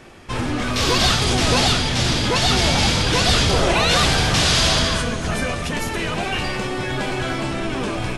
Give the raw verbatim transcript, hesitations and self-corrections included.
風は決してやまない。